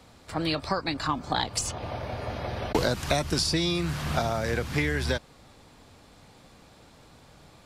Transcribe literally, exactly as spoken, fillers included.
from the apartment complex. At, at the scene, uh, it appears that